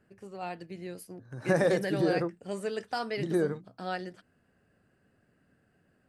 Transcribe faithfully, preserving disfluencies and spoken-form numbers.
kızı vardı biliyorsun. Evet Genel olarak biliyorum. hazırlıktan beri kızın Biliyorum. hali